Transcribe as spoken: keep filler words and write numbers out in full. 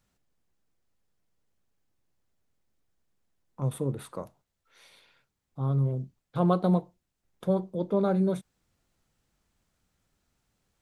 あ、そうですか。あの、たまたまとお隣の